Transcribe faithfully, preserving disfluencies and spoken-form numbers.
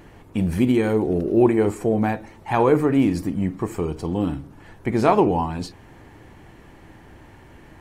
in video or audio format, however it is that you prefer to learn. Because otherwise,